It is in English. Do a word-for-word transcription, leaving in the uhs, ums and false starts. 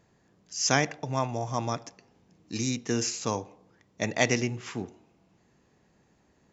Syed Omar Mohamed Lee Dai Soh and Adeline Foo